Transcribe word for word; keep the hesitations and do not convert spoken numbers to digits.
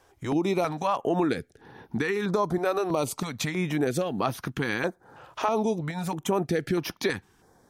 요리란과 오믈렛, 내일 더 빛나는 마스크 제이준에서 마스크팩, 한국민속촌 대표 축제